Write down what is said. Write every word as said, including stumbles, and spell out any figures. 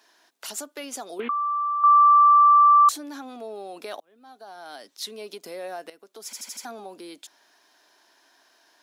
다섯 배 이상 올 순 항목에 얼마가 증액이 되어야 되고 또 새 항목이